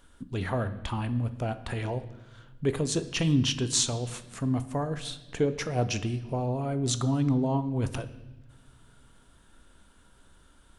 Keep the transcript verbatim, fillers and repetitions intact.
hard time with that tale, because it changed itself from a farce to a tragedy while I was going along with it.